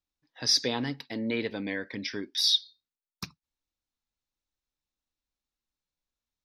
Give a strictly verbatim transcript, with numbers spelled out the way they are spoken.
Hispanic and Native American troops.